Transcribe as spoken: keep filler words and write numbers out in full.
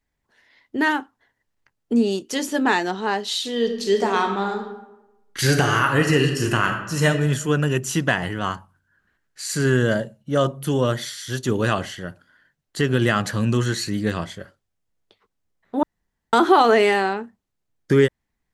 那你这次买的话是直达吗？直达，而且是直达。之前我跟你说那个七百是吧？是要坐十九个小时，这个两程都是十一个小时。蛮好的呀。对。